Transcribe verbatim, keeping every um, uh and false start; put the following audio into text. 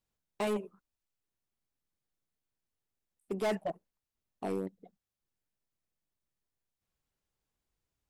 ايوه بجد. ايوه